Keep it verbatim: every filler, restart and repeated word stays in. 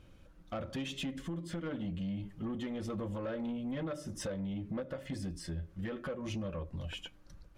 Artyści, twórcy religii, ludzie niezadowoleni, nienasyceni, metafizycy, wielka różnorodność.